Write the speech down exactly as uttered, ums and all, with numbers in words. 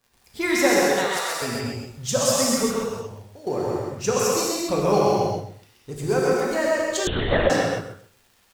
Here's how to pronounce Justin Colon or Justin Colon. If you ever forget, just